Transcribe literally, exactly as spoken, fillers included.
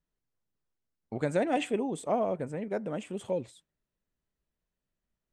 وكان زماني معيش فلوس، اه آه، كان زماني بجد معيش فلوس خالص.